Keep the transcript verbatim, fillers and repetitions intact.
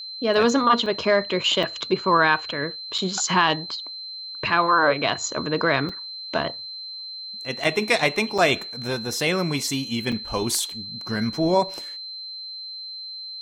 Yeah, there wasn't much of a character shift before or after. She just had power, I guess, over the Grimm. But I, I think I think like the the Salem we see even post Grimpool